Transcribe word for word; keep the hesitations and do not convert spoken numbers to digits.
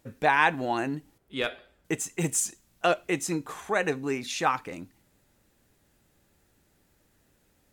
bad one. Yep. It's it's uh, it's incredibly shocking.